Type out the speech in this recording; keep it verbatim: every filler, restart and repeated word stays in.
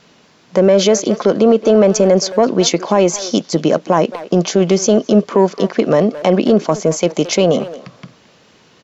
The measures include limiting maintenance work which requires heat to be applied, introducing improved equipment, and reinforcing safety training.